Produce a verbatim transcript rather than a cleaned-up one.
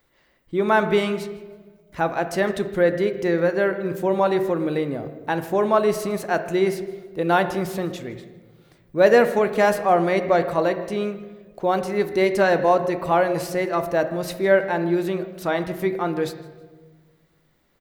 Human beings have attempted to predict the weather informally for millennia, and formally since at least the nineteenth century. Weather forecasts are made by collecting quantitative data about the current state of the atmosphere and using scientific understanding